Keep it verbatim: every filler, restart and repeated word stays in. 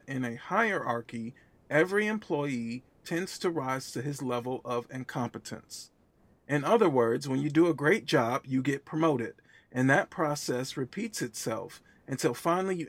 in a hierarchy, every employee tends to rise to his level of incompetence. In other words, when you do a great job, you get promoted, and that process repeats itself until finally you